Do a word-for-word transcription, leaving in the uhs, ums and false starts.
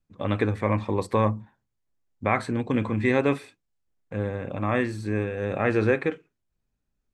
انا كده فعلا خلصتها. بعكس ان ممكن يكون في هدف، آه، انا عايز آه، عايز اذاكر،